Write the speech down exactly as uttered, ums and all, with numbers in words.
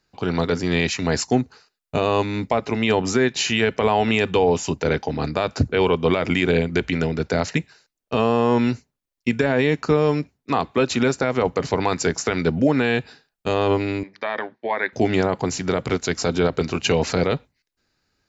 în magazine e și mai scump. patru mii optzeci e pe la o mie două sute recomandat, euro, dolar, lire, depinde unde te afli. Um, ideea e că na, plăcile astea aveau performanțe extrem de bune, um, dar oarecum era considerat prețul exagerat pentru ce oferă.